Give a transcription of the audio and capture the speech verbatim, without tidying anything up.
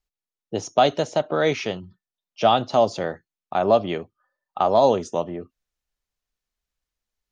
Despite the separation, John tells her, "I love you. I'll always love you."